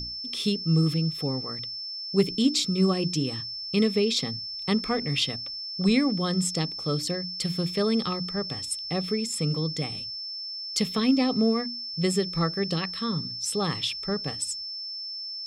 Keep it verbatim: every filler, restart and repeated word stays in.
keep moving forward. With each new idea, innovation, and partnership, we're one step closer to fulfilling our purpose every single day. To find out more, visit parker dot com slash purpose.